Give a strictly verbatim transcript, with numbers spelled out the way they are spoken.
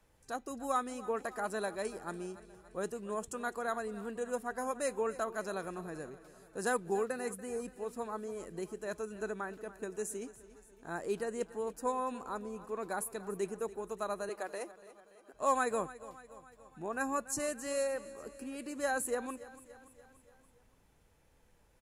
তা তবু আমি গোলটা কাজে লাগাই, আমি হয়তো নষ্ট না করে আমার ইনভেন্টরিও ফাঁকা হবে, গোলটাও কাজে লাগানো হয়ে যাবে। তো যাই হোক, গোল্ডেন এক্স দিয়ে এই প্রথম আমি দেখি, তো এতদিন ধরে মাইনক্রাফট খেলতেছি, এইটা দিয়ে প্রথম আমি কোনো গাছ কাটবো, দেখি তো কত তাড়াতাড়ি কাটে। ও মাই গড, মনে হচ্ছে যে ক্রিয়েটিভে আছে এমন